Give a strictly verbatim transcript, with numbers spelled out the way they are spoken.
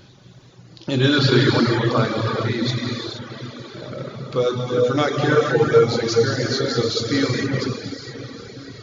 It is a wonderful time of peace. Uh, but if we're not careful, those experiences, those feelings,